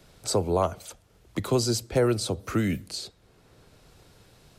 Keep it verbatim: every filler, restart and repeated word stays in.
of life because his parents are prudes.